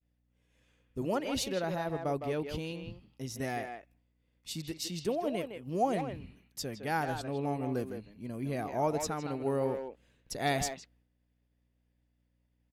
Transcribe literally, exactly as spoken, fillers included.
The one issue that I have about Gayle King is that she's she's doing it one to a guy that's no longer living. You know, you have all the time in the world to ask